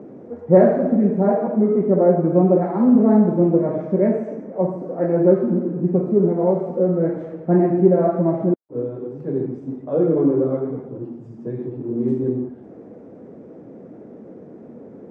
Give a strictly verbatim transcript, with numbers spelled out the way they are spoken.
Herrschte zu dem Zeitpunkt möglicherweise besonderer Andrang, besonderer Stress aus einer solchen Situation heraus, ähm, kann ein Fehler schon mal schnell. Äh, sicherlich ist die allgemeine Lage, das berichtet sich täglich in den Medien,